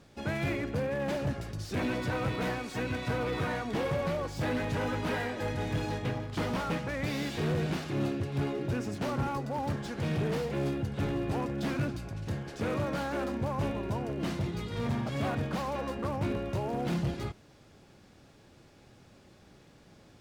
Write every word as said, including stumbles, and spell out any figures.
Baby, send a telegram, send a telegram, whoa, send a telegram to my baby. This is what I want you to do. Want you to tell her that I'm all alone. I tried to call her on the phone.